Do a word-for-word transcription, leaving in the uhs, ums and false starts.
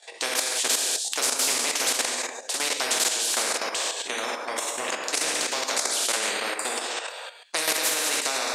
it just doesn't seem interesting to me. I just discovered, you know, of, you know,